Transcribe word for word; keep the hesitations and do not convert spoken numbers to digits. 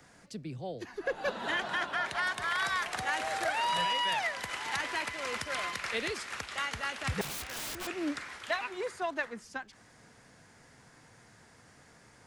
to behold. That's true. That's actually true. It is. That, that's actually true. That, you sold that with such